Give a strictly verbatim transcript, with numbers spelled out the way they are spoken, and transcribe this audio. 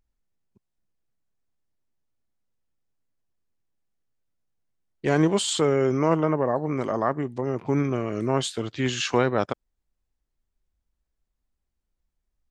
يعني بص، آه، النوع اللي انا بلعبه من الالعاب ربما يكون آه، نوع استراتيجي شويه، بيعتمد